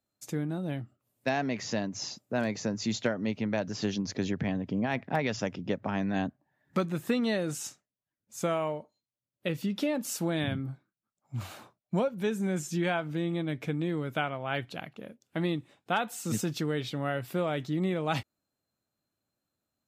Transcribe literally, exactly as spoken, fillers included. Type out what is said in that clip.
to another. That makes sense. That makes sense. You start making bad decisions because you're panicking. I, I guess I could get behind that. But the thing is, so if you can't swim, what business do you have being in a canoe without a life jacket? I mean, that's the situation where I feel like you need a life